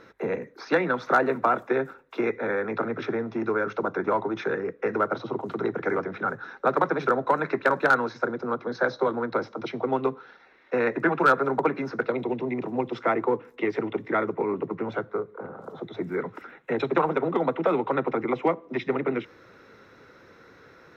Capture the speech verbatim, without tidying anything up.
eh, sia in Australia in parte che eh, nei tornei precedenti dove è riuscito a battere Djokovic e, e dove ha perso solo contro Dre perché è arrivato in finale. Dall'altra parte invece troviamo Conner che piano piano si sta rimettendo un attimo in sesto, al momento è settantacinque al mondo. Eh, il primo turno era prendere un po' con le pinze perché ha vinto contro un Dimitrov molto scarico che si è dovuto ritirare dopo, dopo il primo set eh, sotto sei zero. Eh, ci aspettiamo una partita comunque combattuta dove Conner potrà dire la sua, decidiamo di prenderci